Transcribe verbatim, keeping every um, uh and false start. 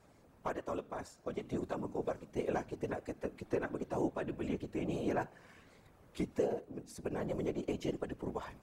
pada tahun lepas, objektif utama Gobar kita ialah kita nak kita, kita nak beritahu pada belia kita ini ialah kita sebenarnya menjadi ejen pada perubahan.